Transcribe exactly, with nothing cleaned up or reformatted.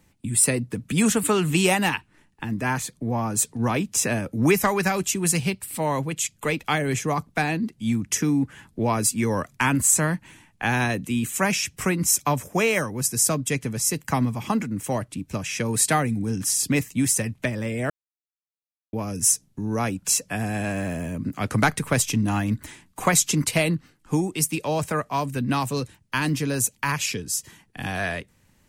You said The Beautiful Vienna, and that was right. Uh, With or Without You was a hit for which great Irish rock band? U two was your answer. Uh, the Fresh Prince of Where was the subject of a sitcom of one hundred forty plus shows starring Will Smith. You said Bel Air was right. Um, I'll come back to question nine. Question ten. Who is the author of the novel Angela's Ashes? Uh,